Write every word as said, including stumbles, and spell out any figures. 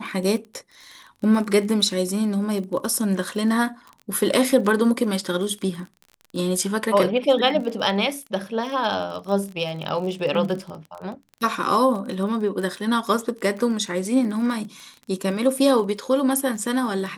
حاجات هما بجد مش عايزين ان هما يبقوا اصلا داخلينها، وفي الاخر برضو ممكن ما يشتغلوش بيها. يعني انتي فاكرة هو كان دي في الغالب بتبقى ناس داخلها غصب يعني، او مش بإرادتها، فاهمة؟ صح، اه اللي هما بيبقوا داخلينها غصب بجد ومش عايزين ان هما ي- يكملوا فيها، وبيدخلوا مثلا سنة ولا